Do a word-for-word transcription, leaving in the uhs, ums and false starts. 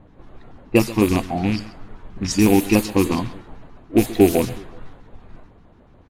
quatre-vingt-onze zéro quatre-vingts Courcouronnes.